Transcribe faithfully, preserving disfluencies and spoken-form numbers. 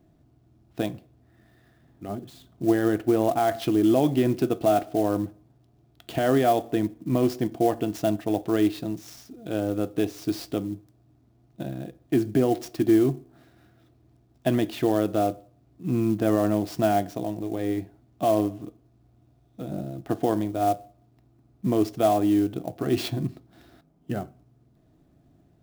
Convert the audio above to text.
thing. Nice. Where it will actually log into the platform, carry out the most important central operations uh, that this system uh, is built to do, and make sure that mm, there are no snags along the way of uh, performing that most valued operation. Yeah.